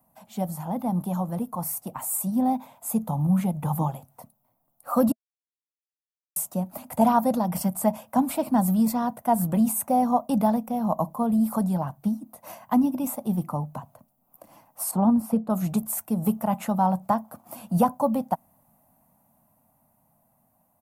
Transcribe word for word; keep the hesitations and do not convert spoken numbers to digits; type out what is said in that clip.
že vzhledem k jeho velikosti a síle si to může dovolit. Chodil cestě, která vedla k řece, kam všechna zvířátka z blízkého i dalekého okolí chodila pít a někdy se i vykoupat. Slon si to vždycky vykračoval tak, jako by ta